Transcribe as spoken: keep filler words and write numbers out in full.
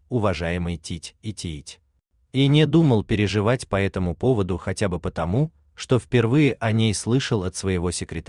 уважаемый Тить и Тить. И не думал переживать по этому поводу хотя бы потому, что впервые о ней слышал от своего секретаря.